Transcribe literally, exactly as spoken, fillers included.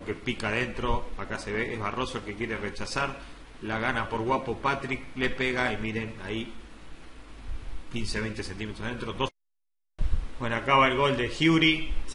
que pica adentro, acá se ve, es Barroso el que quiere rechazar, la gana por guapo Patrick, le pega y miren ahí quince a veinte centímetros adentro. Dos. Bueno, acá va el gol de Hiuri.